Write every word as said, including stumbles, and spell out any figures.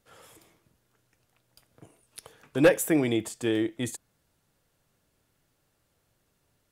The next thing we need to do is